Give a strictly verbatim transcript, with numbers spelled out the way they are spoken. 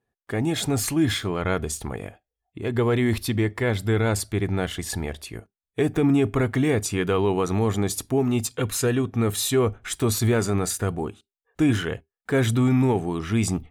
Конечно, слышала, радость моя. Я говорю их тебе каждый раз перед нашей смертью. Это мне проклятие дало возможность помнить абсолютно все, что связано с тобой. Ты же каждую новую жизнь